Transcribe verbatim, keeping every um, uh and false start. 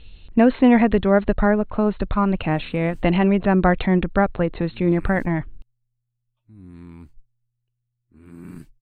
No sooner had the door of the parlor closed upon the cashier than Henry Dunbar turned abruptly to his junior partner.